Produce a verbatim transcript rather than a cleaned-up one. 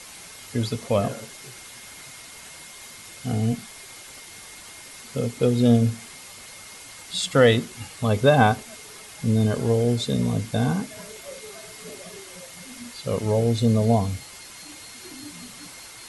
Here's the coil. Alright. So it goes in straight like that, and then it rolls in like that. So it rolls in the lung.